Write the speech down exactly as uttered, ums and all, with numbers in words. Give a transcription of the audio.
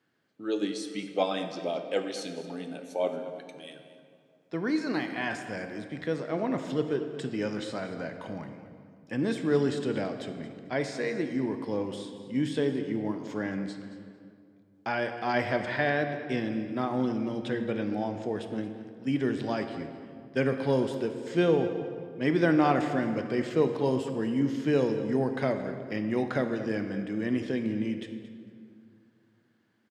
really speak volumes about every single Marine that fought under my command. The reason I ask that is because I want to flip it to the other side of that coin. And this really stood out to me. I say that you were close. You say that you weren't friends. I, I have had in not only the military but in law enforcement leaders like you that are close, that feel, maybe they're not a friend, but they feel close where you feel you're covered and you'll cover them and do anything you need to.